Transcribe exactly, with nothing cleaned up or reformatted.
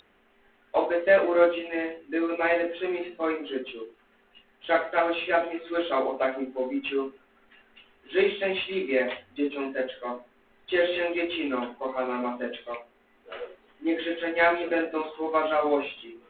Oby te urodziny były najlepszymi w Twoim życiu. Wszak cały świat nie słyszał o takim powiciu. Żyj szczęśliwie, dzieciąteczko. Ciesz się dzieciną, kochana mateczko. Niech życzeniami będą słowa żałości.